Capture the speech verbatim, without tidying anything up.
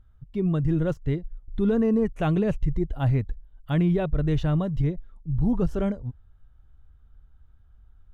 सिक्कीममधील रस्ते तुलनेने चांगल्या स्थितीत आहेत आणि या प्रदेशामध्ये भूघसरण